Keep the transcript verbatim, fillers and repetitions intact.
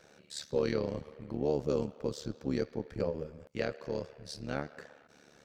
swoją głowę posypuje popiołem jako znak